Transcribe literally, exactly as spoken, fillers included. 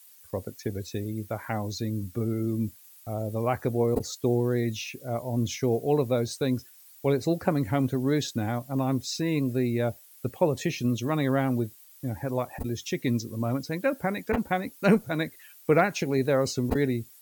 productivity, the housing boom, uh, the lack of oil storage uh, onshore, all of those things. Well, it's all coming home to roost now, and I'm seeing the uh, the politicians running around with, you know, head like headless chickens at the moment, saying, "Don't panic, don't panic, don't panic." But actually, there are some really